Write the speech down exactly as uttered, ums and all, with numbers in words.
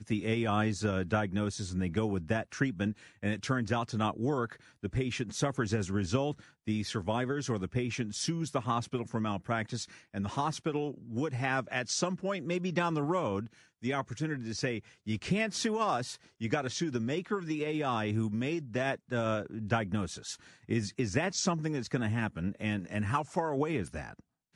the A I's uh, diagnosis and they go with that treatment and it turns out to not work, the patient suffers as a result. The survivors or the patient sues the hospital for malpractice, and the hospital would have at some point, maybe down the road, the opportunity to say, you can't sue us, you got to sue the maker of the A I who made that uh, diagnosis. Is is that something that's going to happen, and, and how far away is that?